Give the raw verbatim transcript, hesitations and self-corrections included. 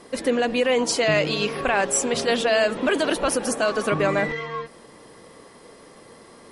W tym labiryncie ich prac myślę, że w bardzo dobry sposób zostało to zrobione.